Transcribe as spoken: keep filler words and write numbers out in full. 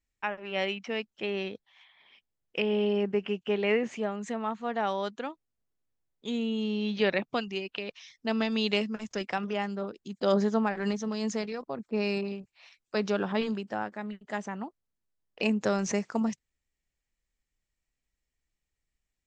había dicho de que, eh, de que, qué le decía un semáforo a otro. Y yo respondí de que no me mires, me estoy cambiando. Y todos se tomaron eso muy en serio porque pues yo los había invitado acá a mi casa, ¿no? Entonces, como